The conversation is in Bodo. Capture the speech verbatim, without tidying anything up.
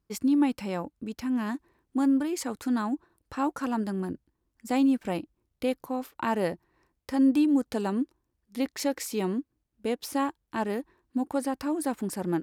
जिस्नि मायथाइयाव बिथाङा मोनब्रै सावथुनआव फाव खालामदोंमोन, जायनिफ्राय टेक अफ आरो थ'न्डीमुथलम, ड्रिक्सक्षियम, बेब्सा आरो मख'जाथाव जाफुंसारमोन।